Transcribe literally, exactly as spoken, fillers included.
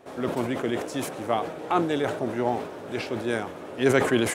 le conduit collectif qui va amener l'air comburant des chaudières et évacuer les